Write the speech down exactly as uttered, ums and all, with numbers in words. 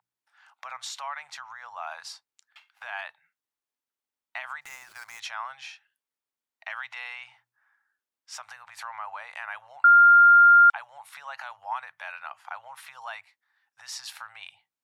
But I'm starting to realize that every day is going to be a challenge. Every day, something will be thrown my way, and I won't I won't feel like I want it bad enough. I won't feel like this is for me.